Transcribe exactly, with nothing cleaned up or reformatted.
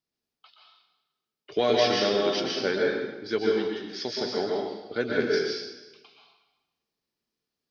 trois chemin de Chestrel, zéro huit, cent cinquante, Rennes-Velay